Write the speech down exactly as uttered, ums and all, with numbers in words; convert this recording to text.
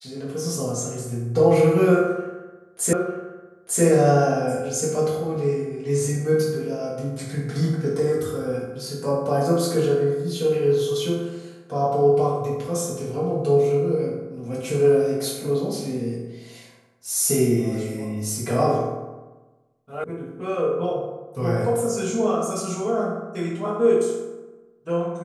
J'ai l'impression que ça, ça risque d'être dangereux. Tu sais, tu sais, euh, je sais pas trop, les, les émeutes de la, du, du public, peut-être. Euh, je sais pas. Par exemple, ce que j'avais vu sur les réseaux sociaux par rapport au Parc des Princes, c'était vraiment dangereux. Euh, Une voiture euh, explosant, c'est, Ouais, je vois. c'est, c'est grave. Un peu de peur. Bon, bon, Ouais. comme ça se joue, en- ça se jouait en territoire neutre. Donc,